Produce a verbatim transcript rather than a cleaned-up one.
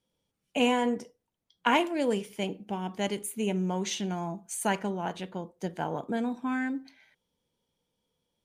And I really think, Bob, that it's the emotional, psychological, developmental harm